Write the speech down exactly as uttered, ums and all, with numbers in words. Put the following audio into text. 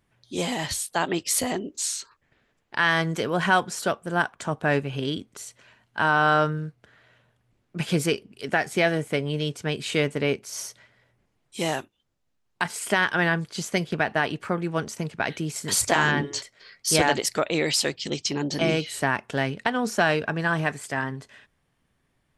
Yes, that makes sense. And it will help stop the laptop overheat. Um, because it that's the other thing. You need to make sure that it's Yeah, a stand. I mean, I'm just thinking about that. You probably want to think about a a decent stand stand. so Yeah, that it's got air circulating underneath. exactly. And also, I mean, I have a stand.